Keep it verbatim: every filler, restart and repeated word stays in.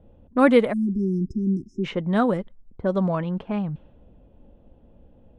nor did Arabella intend that she should know it till the morning came.